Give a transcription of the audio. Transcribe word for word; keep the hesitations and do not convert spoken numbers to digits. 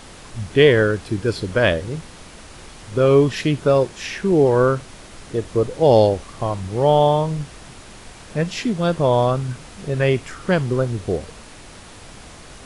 dare to disobey, though she felt sure it would all come wrong, and she went on in a trembling voice.